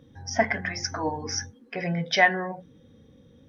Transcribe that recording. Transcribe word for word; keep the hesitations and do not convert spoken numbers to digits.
secondary schools, giving a general